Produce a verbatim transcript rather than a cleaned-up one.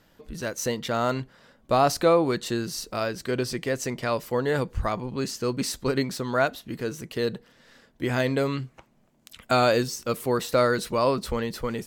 He's at Saint John Bosco, which is uh, as good as it gets in California. He'll probably still be splitting some reps because the kid behind him uh, is a four-star as well, a twenty twenty